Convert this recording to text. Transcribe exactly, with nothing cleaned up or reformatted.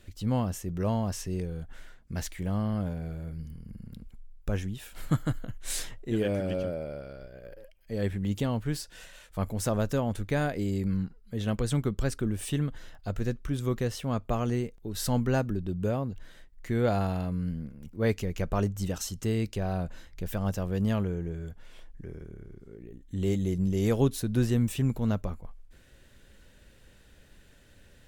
effectivement assez blanc, assez euh, masculin, euh, pas juif et, et républicain. Euh, et républicain en plus, enfin conservateur en tout cas, et, et j'ai l'impression que presque le film a peut-être plus vocation à parler aux semblables de Bird que à, ouais, qu'à, qu'à parler de diversité, qu'à, qu'à faire intervenir le, le, le, les, les, les héros de ce deuxième film qu'on n'a pas, quoi.